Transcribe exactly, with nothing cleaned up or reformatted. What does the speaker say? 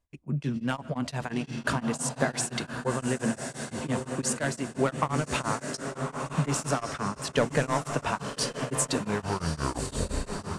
We do not want to have any kind of scarcity. We're going to live in a, you know, with scarcity. We're on a path. This is our path. Don't get off the path. It's delivering.